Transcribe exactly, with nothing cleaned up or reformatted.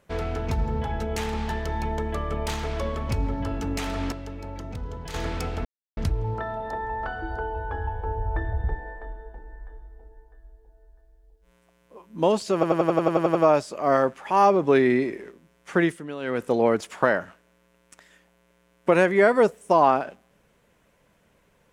Most of us are probably pretty familiar with the Lord's Prayer. But have you ever thought